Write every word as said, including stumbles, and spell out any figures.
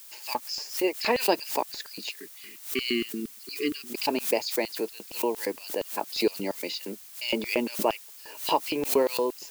fox, kind of like a fox creature, and you end up becoming best friends with a little robot that helps you on your mission, and you end up like hopping worlds,